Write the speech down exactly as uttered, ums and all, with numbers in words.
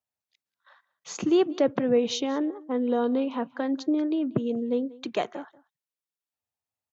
Sleep deprivation and learning have continually been linked together.